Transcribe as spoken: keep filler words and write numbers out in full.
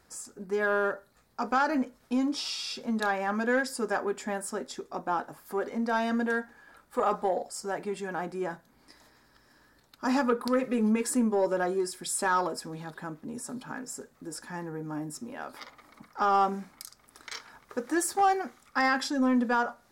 They're about an inch in diameter, so that would translate to about a foot in diameter for a bowl. So that gives you an idea. I have a great big mixing bowl that I use for salads when we have company sometimes that this kind of reminds me of. Um, but this one I actually learned about